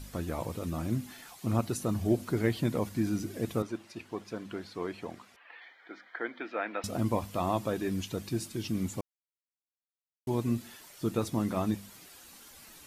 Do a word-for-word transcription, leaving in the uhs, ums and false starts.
war ja oder nein, und hat es dann hochgerechnet auf diese etwa siebzig Prozent Durchseuchung. Das könnte sein, dass einfach da bei den statistischen wurden, sodass man gar nicht